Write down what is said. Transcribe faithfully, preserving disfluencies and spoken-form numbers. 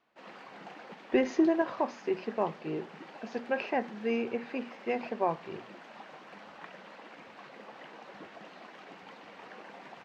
Beth sydd yn achosi llifogydd a sut mae lleddfu effeithiau llifogydd?